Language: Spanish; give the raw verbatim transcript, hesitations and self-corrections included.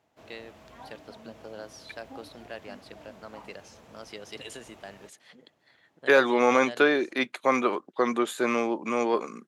Que ciertas plantas las se acostumbrarían siempre. No, mentiras. No, sí o sí necesitan luz. En algún momento, Necesitan y luz. y cuando cuando usted no no